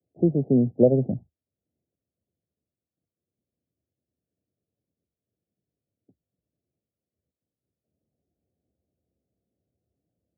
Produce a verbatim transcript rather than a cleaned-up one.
Sí, sí, sí, claro que sí.